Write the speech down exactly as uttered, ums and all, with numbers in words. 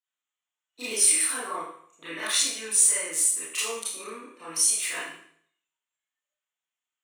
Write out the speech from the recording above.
Il est suffragant de l'archidiocèse de Chongqing dans le Sichuan.